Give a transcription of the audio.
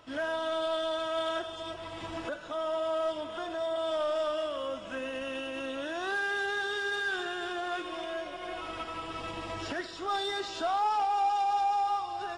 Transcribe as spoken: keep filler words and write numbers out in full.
چشمای شاه